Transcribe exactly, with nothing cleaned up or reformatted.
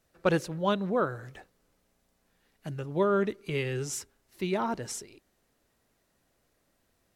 but it's one word, and the word is theodicy.